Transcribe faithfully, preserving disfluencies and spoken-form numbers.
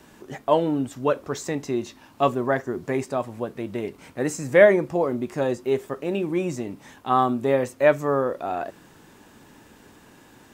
owns what percentage of the record based off of what they did. Now, this is very important because if for any reason um, there's ever uh,